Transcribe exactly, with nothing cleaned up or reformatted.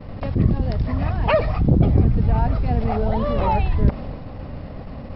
You have to know that tonight. But the dog's got to be willing to work.